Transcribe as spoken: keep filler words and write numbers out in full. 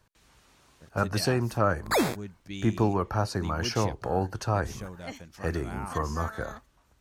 At the same time, people were passing my shop all the time, heading for Makkah.